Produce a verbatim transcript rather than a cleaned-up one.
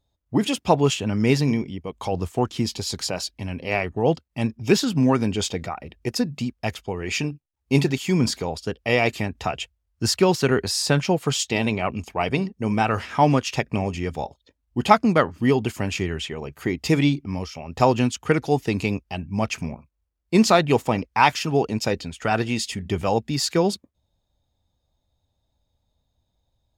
We've just published an amazing new ebook called The Four Keys to Success in an A I World, and this is more than just a guide. It's a deep exploration into the human skills that A I can't touch, the skills that are essential for standing out and thriving, no matter how much technology evolved. We're talking about real differentiators here, like creativity, emotional intelligence, critical thinking, and much more. Inside, you'll find actionable insights and strategies to develop these skills,